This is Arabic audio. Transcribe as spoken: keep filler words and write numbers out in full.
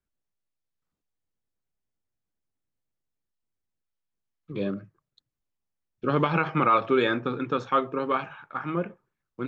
جامد. تروح بحر احمر على طول يعني، انت انت واصحابك تروح بحر احمر،